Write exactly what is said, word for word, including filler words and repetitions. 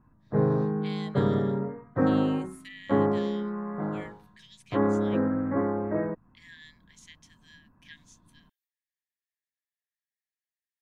And um, he said, um, we're couples counseling. And I said to the counsel, the